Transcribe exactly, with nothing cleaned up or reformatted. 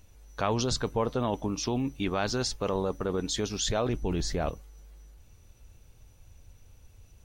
Causes que porten al consum i bases per a la prevenció social i policial.